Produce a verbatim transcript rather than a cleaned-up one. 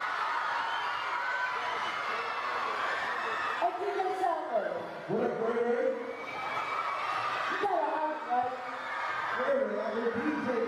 And you can celebrate. What a great way. You got a house, right? Wait a minute, I heard D J.